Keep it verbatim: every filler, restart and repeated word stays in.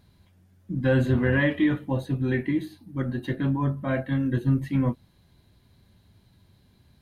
There's a variety of possibilities, but the checkerboard pattern doesn't seem appropriate.